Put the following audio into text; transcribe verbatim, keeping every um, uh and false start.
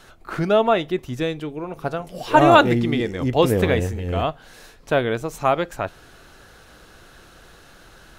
그나마 이게 디자인적으로는 가장 화려한 아, 느낌이겠네요. 이, 버스트가 있으니까. 예, 예. 자, 그래서 사백사십